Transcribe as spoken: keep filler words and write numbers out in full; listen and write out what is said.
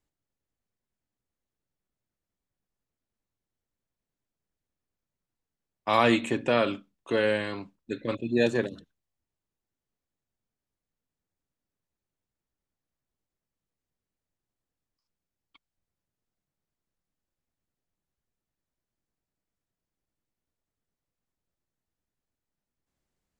Ay, ¿qué tal? ¿Qué- ¿De cuántos días eran?